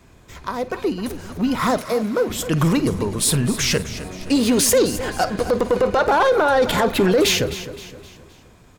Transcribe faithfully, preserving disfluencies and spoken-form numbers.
I believe we have a most agreeable solution. You see, uh, b- b- b- by my calculation,